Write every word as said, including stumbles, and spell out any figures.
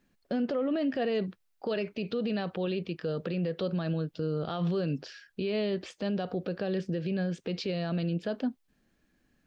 într-o lume în care corectitudinea politică prinde tot mai mult avânt, e stand-up-ul pe cale să devină specie amenințată?